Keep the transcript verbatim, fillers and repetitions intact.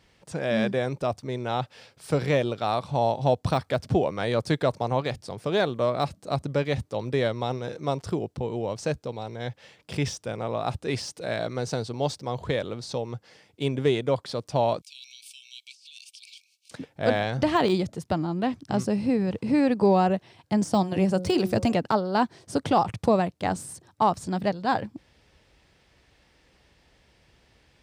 Mm. Det är inte att mina föräldrar har, har prackat på mig. Jag tycker att man har rätt som förälder att, att berätta om det man, man tror på, oavsett om man är kristen eller ateist. Men sen så måste man själv som individ också ta... Och det här är jättespännande. Alltså hur, hur går en sån resa till? För jag tänker att alla såklart påverkas av sina föräldrar.